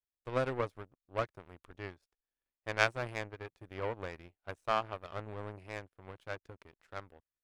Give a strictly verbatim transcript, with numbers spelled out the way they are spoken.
The letter was reluctantly produced, and as I handed it to the old lady I saw how the unwilling hand from which I took it trembled.